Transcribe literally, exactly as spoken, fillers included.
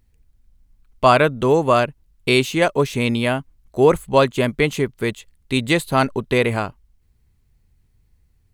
ਭਾਰਤ ਦੋ ਵਾਰ Asia Oceania korfball championship ਵਿੱਚ ਤੀਜੇ ਸਥਾਨ ਉੱਤੇ ਰਿਹਾ।